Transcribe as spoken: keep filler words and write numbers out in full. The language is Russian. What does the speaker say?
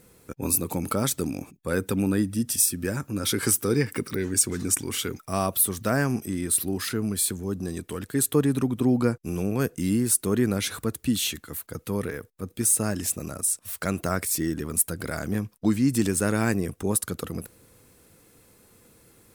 Он знаком каждому, поэтому найдите себя в наших историях, которые мы сегодня слушаем. А обсуждаем и слушаем мы сегодня не только истории друг друга, но и истории наших подписчиков, которые подписались на нас в ВКонтакте или в Инстаграме, увидели заранее пост, который мы